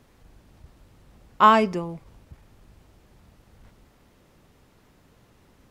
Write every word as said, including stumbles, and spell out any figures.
idle